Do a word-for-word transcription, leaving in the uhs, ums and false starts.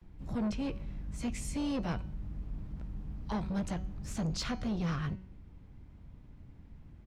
คนที่เซ็กซี่แบบออกมาจากสัญชาตญาณ